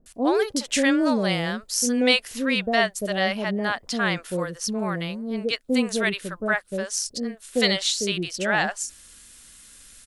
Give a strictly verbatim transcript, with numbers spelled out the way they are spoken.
only to trim the lamps and make three beds that I had not time for this morning, and get things ready for breakfast, and finish Sadie's dress.